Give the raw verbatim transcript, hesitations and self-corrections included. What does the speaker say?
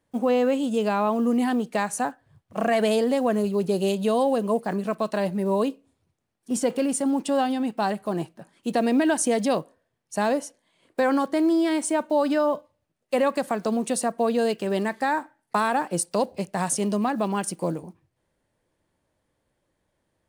un jueves y llegaba un lunes a mi casa rebelde, bueno, yo llegué yo, vengo a buscar mi ropa otra vez, me voy. Y sé que le hice mucho daño a mis padres con esto. Y también me lo hacía yo, ¿sabes? Pero no tenía ese apoyo, creo que faltó mucho ese apoyo de que ven acá, para, stop, estás haciendo mal, vamos al psicólogo.